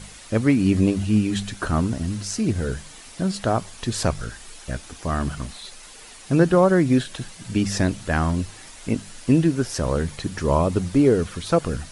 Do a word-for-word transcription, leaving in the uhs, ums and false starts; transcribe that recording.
Every evening he used to come and see her, and stop to supper at the farmhouse. And the daughter used to be sent down in, into the cellar to draw the beer for supper.